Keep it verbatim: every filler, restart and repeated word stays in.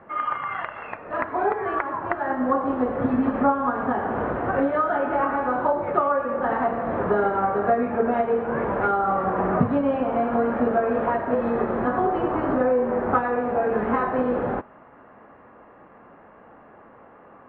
The whole thing, I feel like I'm watching a T V drama. It's like, you know, like I have a whole story. It's like I have the the very dramatic um, beginning and then going to very happy. The whole thing feels very inspiring, very happy.